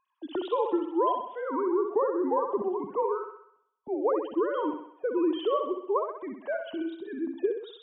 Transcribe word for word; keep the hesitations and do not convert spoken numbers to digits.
The softened rock family are quite remarkable in color. The white ground, heavily shot with black and patches and in tips.